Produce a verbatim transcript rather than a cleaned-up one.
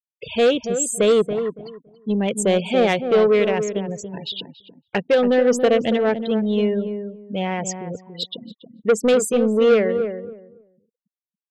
pay to say that. You might say, hey, I feel weird asking this question. I feel nervous that I'm interrupting you. May I ask you a question? This may seem weird,